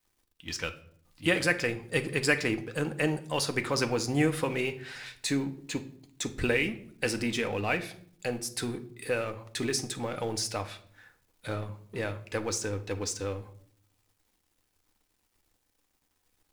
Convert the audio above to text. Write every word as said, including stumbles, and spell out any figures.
you just got yeah, yeah exactly exactly and and also because it was new for me to to to play as a D J or live and to uh, to listen to my own stuff. Uh, yeah, that was the that was the